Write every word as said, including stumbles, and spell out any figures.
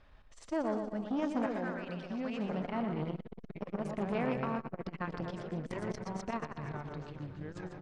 Still, when he is in a hurry to get away from an enemy, it must be very awkward to have to keep things as back.